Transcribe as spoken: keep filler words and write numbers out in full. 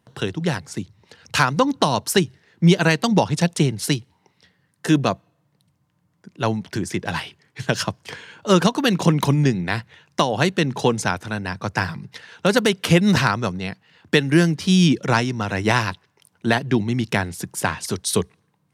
เผยทุกอย่างสิถามต้องตอบสิมีอะไรต้องบอกให้ชัดเจนสิคือแบบเราถือสิทธิ์อะไรนะครับเออเขาก็เป็นคนคนหนึ่งนะต่อให้เป็นคนสาธารณะก็ตามเราจะไปเค้นถามแบบนี้เป็นเรื่องที่ไร้มารยาทและดูไม่มีการศึกษาสุด